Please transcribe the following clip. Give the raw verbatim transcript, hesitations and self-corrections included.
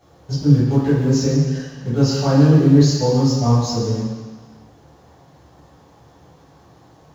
has been reported missing. It was finally in its owner's arms again.